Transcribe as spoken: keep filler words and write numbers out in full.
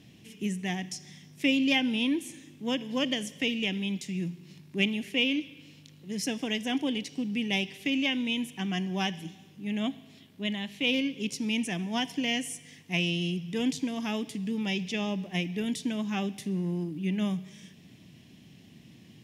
is that failure means, what, what does failure mean to you? When you fail, so for example, it could be like failure means I'm unworthy, you know? When I fail, it means I'm worthless, I don't know how to do my job, I don't know how to, you know,